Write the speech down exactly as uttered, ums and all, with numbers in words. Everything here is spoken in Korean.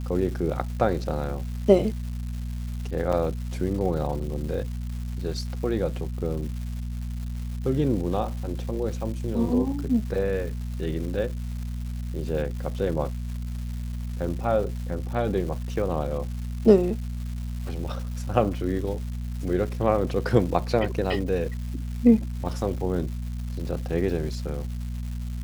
거기 그 악당 있잖아요. 네. 걔가 주인공에 나오는 건데 이제 스토리가 조금 흑인 문화 한 천구백삼십 년도 어. 그때 얘긴데 이제 갑자기 막 뱀파이어 뱀파이어들이 막 튀어나와요. 네. 그래서 막 사람 죽이고 뭐 이렇게 말하면 조금 막장 같긴 한데 네. 막상 보면 진짜 되게 재밌어요.